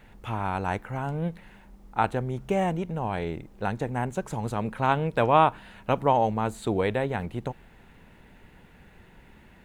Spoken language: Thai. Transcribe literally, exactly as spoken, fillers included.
ผ่าหลายครั้งอาจจะมีแก้นิดหน่อยหลังจากนั้นสัก สองถึงสาม ครั้งแต่ว่ารับรองออกมาสวยได้อย่างที่ต้อง